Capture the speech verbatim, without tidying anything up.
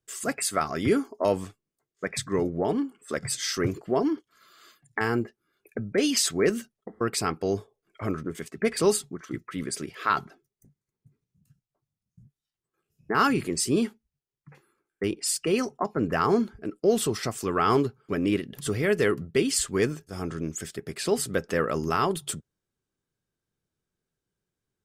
flex value of flex grow one, flex shrink one, and a base width, for example, one hundred fifty pixels, which we previously had. Now you can see they scale up and down and also shuffle around when needed. So here their base width is one hundred fifty pixels, but they're allowed to